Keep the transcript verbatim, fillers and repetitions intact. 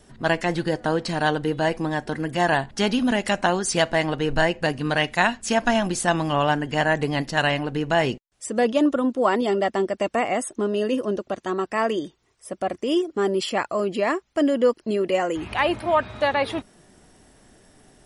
Mereka juga tahu cara lebih baik mengatur negara. Jadi mereka tahu siapa yang lebih baik bagi mereka, siapa yang bisa mengelola negara dengan cara yang lebih baik. Sebagian perempuan yang datang ke T P S memilih untuk pertama kali, seperti Manisha Oja, penduduk New Delhi. I thought that I should